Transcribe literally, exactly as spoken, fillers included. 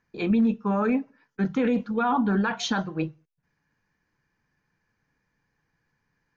et Minicoy le territoire de Lakshadweep.